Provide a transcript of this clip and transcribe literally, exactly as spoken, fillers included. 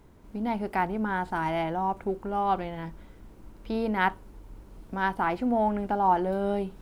วินัยคือการที่มาสายหลายรอบทุกรอบเลยนะพี่นัดมาสายชั่วโมงนึงตลอดเลย